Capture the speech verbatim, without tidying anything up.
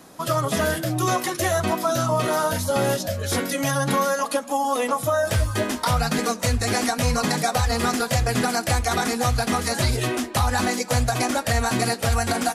Yo no sé, dudo que el tiempo puede borrar esta vez el sentimiento de lo que pude y no fue. Ahora estoy consciente que hay caminos que acaban en otros, que hay personas que acaban en otras, porque sí. Ahora me di cuenta que el problema es que resuelvo en tanta